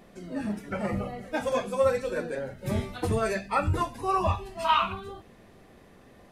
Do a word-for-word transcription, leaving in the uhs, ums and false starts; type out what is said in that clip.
そこ、そこだけちょっとやって。そこだけ。あの頃は、はぁ